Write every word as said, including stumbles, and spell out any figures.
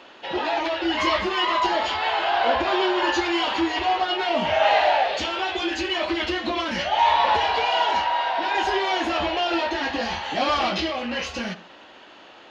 Next time.